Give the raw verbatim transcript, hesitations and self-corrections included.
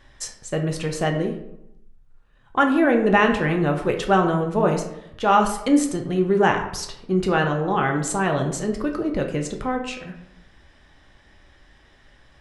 said Mister Sedley. On hearing the bantering of which well-known voice, Joss instantly relapsed into an alarmed silence and quickly took his departure.